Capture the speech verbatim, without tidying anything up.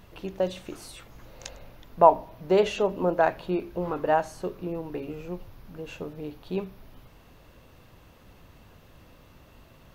Aqui tá difícil. Bom, deixa eu mandar aqui um abraço e um beijo. Deixa eu ver aqui.